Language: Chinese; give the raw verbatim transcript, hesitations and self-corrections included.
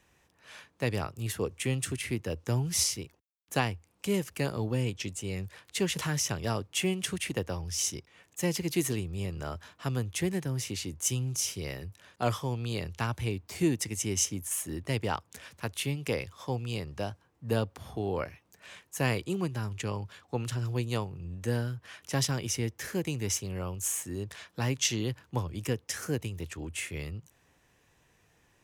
代表你所捐出去的东西。在 give 跟 away 之间，就是他想要捐出去的东西。在这个句子里面呢，他们捐的东西是金钱，而后面搭配 to 这个介系词，代表他捐给后面的 the poor。在英文当中，我们常常会用 the 加上一些特定的形容词来指某一个特定的族群。